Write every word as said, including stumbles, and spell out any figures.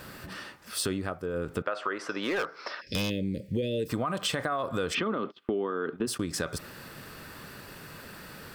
So you have the, the best race of the year. Um, well, if you want to check out the show notes for this week's episode,